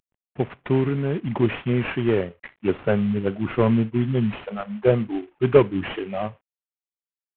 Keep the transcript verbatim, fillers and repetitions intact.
Powtórny i głośniejszy jęk, wiosenny, zagłuszony bujnymi ścianami dębu, wydobył się na